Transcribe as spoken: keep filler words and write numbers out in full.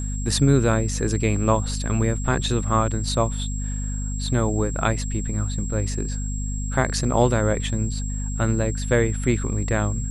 The smooth ice is again lost, and we have patches of hard and soft snow with ice peeping out in places, cracks in all directions, and legs very frequently down.